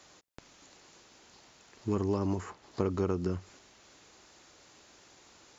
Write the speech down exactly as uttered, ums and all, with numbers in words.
варламов про города